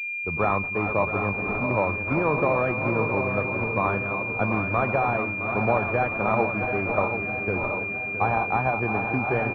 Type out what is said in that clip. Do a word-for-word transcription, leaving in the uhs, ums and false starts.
The Browns face off against the Seahawks. Geno's all right. Geno's holding up just fine. I mean, my guy, Lamar Jackson, I hope he stays healthy because I, ha I have him in two fantasy